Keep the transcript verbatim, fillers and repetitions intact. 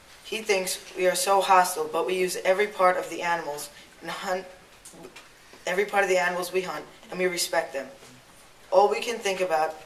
He thinks we are so hostile, but we use every part of the animals and hunt every part of the animals we hunt, and we respect them. All we can think about